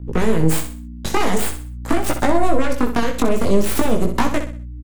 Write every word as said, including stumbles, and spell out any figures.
brands. Plus, Quince only works with factories that use safe and ethical